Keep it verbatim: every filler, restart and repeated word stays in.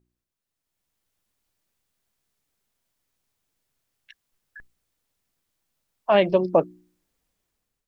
हाँ, एकदम पक